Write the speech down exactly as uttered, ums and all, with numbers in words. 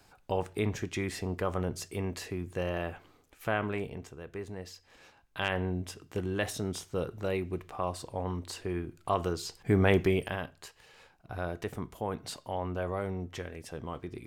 of introducing governance into their family, into their business, and the lessons that they would pass on to others who may be at uh, different points on their own journey. So it might be that